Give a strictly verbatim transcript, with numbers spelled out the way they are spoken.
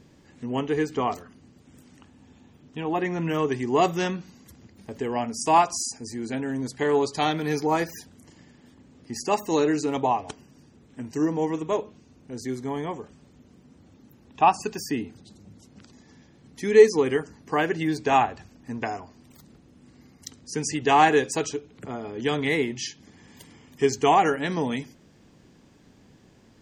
and one to his daughter. You know, letting them know that he loved them, that they were on his thoughts as he was entering this perilous time in his life. He stuffed the letters in a bottle and threw them over the boat as he was going over. Tossed it to sea. Two days later, Private Hughes died in battle. Since he died at such a uh, young age, his daughter, Emily,